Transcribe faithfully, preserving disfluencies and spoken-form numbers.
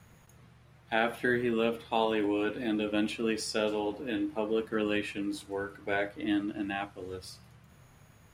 After he left Hollywood and eventually settled in public relations work back in Annapolis.